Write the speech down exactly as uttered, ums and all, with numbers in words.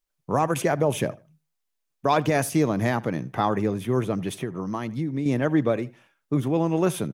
Robert Scott Bell Show. Broadcast healing happening. Power to heal is yours. I'm just here to remind you, me, and everybody who's willing to listen